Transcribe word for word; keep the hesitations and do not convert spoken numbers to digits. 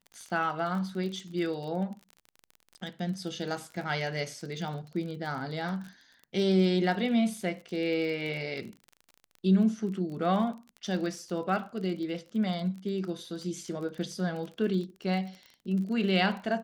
stava su H B O e penso c'è la Sky adesso, diciamo qui in Italia, e la premessa è che in un futuro c'è questo parco dei divertimenti costosissimo per persone molto ricche in cui le attrazioni